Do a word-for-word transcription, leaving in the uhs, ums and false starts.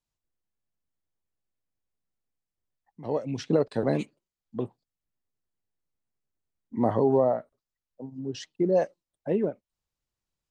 ما هو المشكلة كمان. بص، ما هو المشكلة. ايوه.